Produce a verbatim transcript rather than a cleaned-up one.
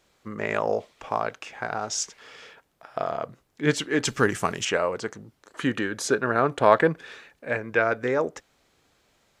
male podcast. Uh, it's it's a pretty funny show. It's a few dudes sitting around talking, and uh, they'll